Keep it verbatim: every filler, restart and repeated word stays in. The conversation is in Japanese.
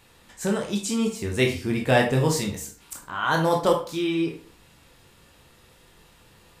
その一日をぜひ振り返ってほしいんです。あの時、